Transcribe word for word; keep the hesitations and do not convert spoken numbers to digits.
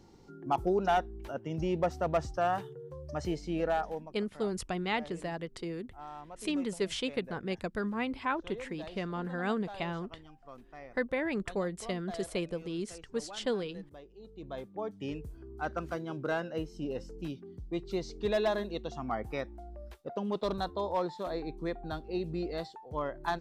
makunat at hindi basta-basta masisira o mag- Influenced by Madge's attitude, seemed as if she could not make up her mind how to treat him on her own account. Her bearing towards him, to say the least, was chilly. By eighty by fourteen at ang kanyang brand ay C S T, which is kilala rin ito sa market. Itong motor na to also ay equipped ng A B S or